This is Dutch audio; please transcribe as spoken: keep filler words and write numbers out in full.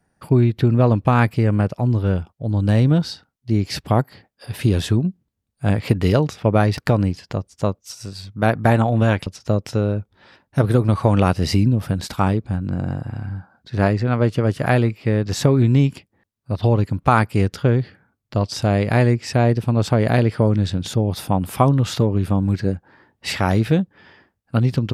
groeide toen wel een paar keer met andere ondernemers die ik sprak via Zoom, uh, gedeeld, waarbij ze kan niet. Dat, dat is bij, bijna onwerkelijk. Dat uh, heb ik het ook nog gewoon laten zien of in Stripe. En uh, toen zei ze, nou weet je wat je eigenlijk, uh, dat is zo uniek, dat hoorde ik een paar keer terug, dat zij eigenlijk zeiden van, daar zou je eigenlijk gewoon eens een soort van founder story van moeten schrijven. En dan niet om te